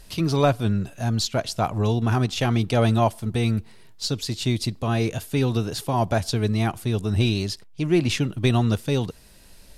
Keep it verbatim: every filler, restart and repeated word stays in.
Kings eleven um, stretched that rule. Mohamed Shami going off and being substituted by a fielder that's far better in the outfield than he is. He really shouldn't have been on the field.